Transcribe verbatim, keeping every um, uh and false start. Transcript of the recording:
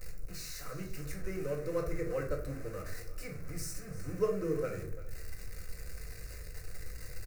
আমি কিছুতেই নর্দমা থেকে বলটা তুলবো না, কি বিশ্রী দুর্গন্ধ ওখানে।